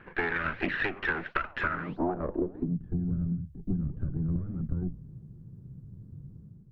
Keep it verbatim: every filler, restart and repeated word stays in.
the, uh, these features, but um, we're not looking to, um, we're not taking alignment those.